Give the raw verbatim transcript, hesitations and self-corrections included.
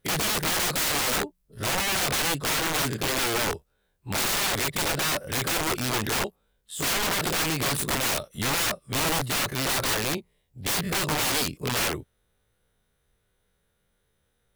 ఇతర క్రీడాకారులు రవాణా భారీ కామన్వెల్త్ క్రీడల్లో మహిళల వ్యక్తిగత రికర్వ్ ఈవెంట్లో స్వర్ణ పథకాన్ని గెలుచుకున్న యువ విలువిద్యా క్రీడాకారిణి దీపికా కుమారి ఉన్నారు.